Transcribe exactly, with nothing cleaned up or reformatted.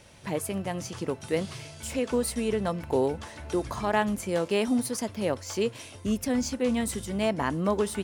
발생 당시 기록된 최고 수위를 넘고 또 커랑 지역의 홍수 사태 역시 이천십일 년 수준에 맞먹을 수